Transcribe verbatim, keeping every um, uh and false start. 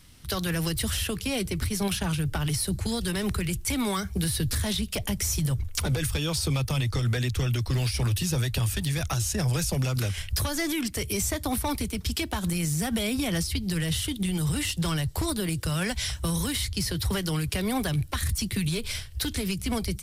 Le conducteur de la voiture choqué a été pris en charge par les secours, de même que les témoins de ce tragique accident. Belle frayeur ce matin à l'école Belle Étoile de Collonges-sur-Lotise avec un fait divers assez invraisemblable. Trois adultes et sept enfants ont été piqués par des abeilles à la suite de la chute d'une ruche dans la cour de l'école. Ruche qui se trouvait dans le camion d'un particulier. Toutes les victimes ont été